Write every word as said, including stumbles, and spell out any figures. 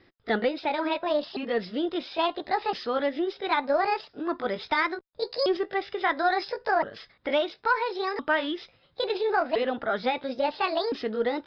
Também serão reconhecidas vinte e sete professoras inspiradoras, uma por estado, e quinze pesquisadoras tutoras, três por região do país, que desenvolveram projetos de excelência durante